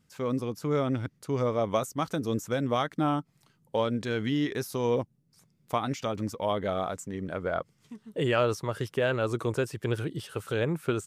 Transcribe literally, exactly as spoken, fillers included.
für unsere Zuhörer, Zuhörer, was macht denn so ein Sven Wagner und äh, wie ist so Veranstaltungsorga als Nebenerwerb? Ja, das mache ich gerne. Also grundsätzlich bin ich Referent für das